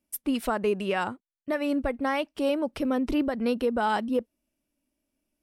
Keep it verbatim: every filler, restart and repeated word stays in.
इस्तीफा दे दिया। नवीन पटनायक के मुख्यमंत्री बनने के बाद ये